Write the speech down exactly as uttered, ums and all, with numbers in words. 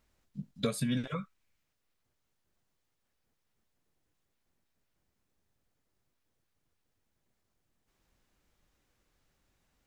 Dans ces villes-là?